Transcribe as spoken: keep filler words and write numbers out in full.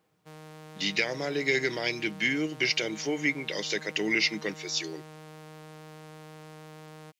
Die damalige Gemeinde Bühr bestand vorwiegend aus der katholischen Konfession.